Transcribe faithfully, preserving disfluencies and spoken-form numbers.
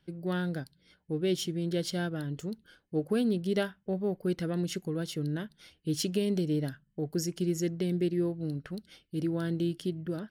eggwanga oba ekibinja ky'abantu okwenyigira oba okwetaba mu kikolwa kyonna ekigenderera okuzikiriza eddembe ly'obuntu eriwandiikiddwa